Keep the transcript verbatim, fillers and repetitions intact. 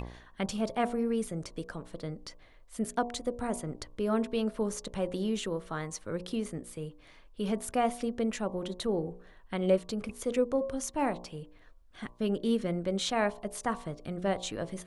and he had every reason to be confident, since up to the present, beyond being forced to pay the usual fines for recusancy, he had scarcely been troubled at all, and lived in considerable prosperity, having even been sheriff at Stafford in virtue of his